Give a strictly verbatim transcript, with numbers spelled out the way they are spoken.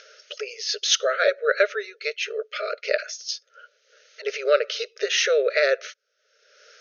Please subscribe wherever you get your podcasts. And if you want to keep this show ad-free,